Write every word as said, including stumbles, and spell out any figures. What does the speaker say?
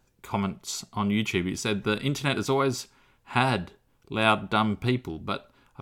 comments on YouTube. He said, the internet has always had loud, dumb people, but I